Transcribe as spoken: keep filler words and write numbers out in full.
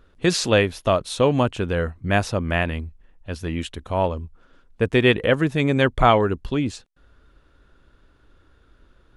His slaves thought so much of their Massa Manning, as they used to call him, that they did everything in their power to please